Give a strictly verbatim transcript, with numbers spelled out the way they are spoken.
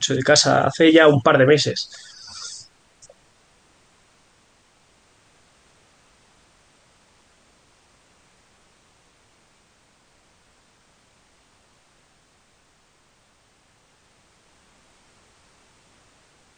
de casa hace ya un par de meses.